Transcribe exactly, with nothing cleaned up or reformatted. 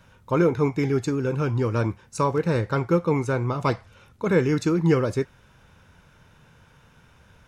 có lượng thông tin lưu trữ lớn hơn nhiều lần so với thẻ căn cước công dân mã vạch, có thể lưu trữ nhiều loại giấy